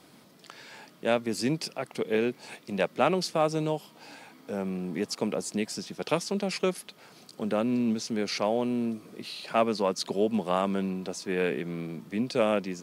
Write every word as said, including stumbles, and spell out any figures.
Ja, wir sind aktuell in der Planungsphase noch. Ähm, jetzt kommt als nächstes die Vertragsunterschrift. Und dann müssen wir schauen, ich habe so als groben Rahmen, dass wir im Winter die